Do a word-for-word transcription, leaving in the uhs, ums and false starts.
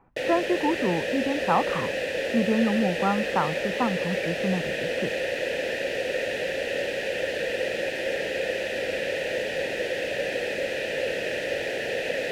专机谷主一边调侃，一边用目光扫视上层石室内的一切。